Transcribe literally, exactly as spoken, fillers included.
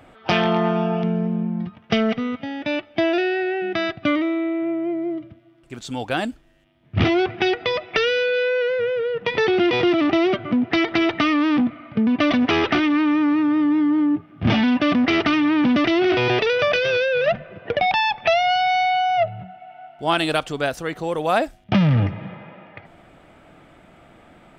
Give it some more gain. Winding it up to about three quarter way.